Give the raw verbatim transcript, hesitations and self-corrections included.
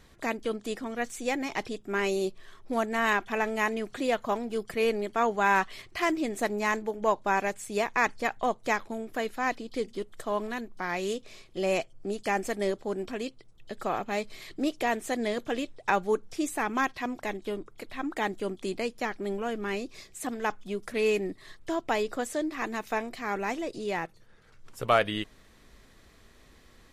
การโจมตีของรัสเซียในอาทิตย์ใหม่หัวหน้าพลังงานนิวเคลียร์ของยูเครนเป้าว่าท่านเห็นสัญญาณบ่งบอกว่ารัสเซียอาจจะออกจากโรงไฟฟ้าที่ถูกหยุดครองนั่นไปและมีการเสนอผลผลิตขออภัยมีการเสนอผลิตอาวุธที่สามารถทำการโจมทำการโจมตีได้จากหนึ่งร้อยไมล์สำหรับยูเครนต่อไปขอเชิญท่านรับฟังข่าวรายละเอียดสบายดี